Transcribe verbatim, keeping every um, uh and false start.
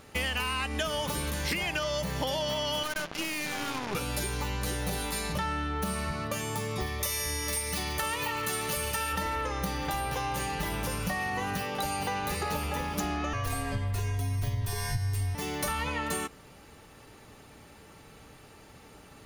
And I don't hear no point of view.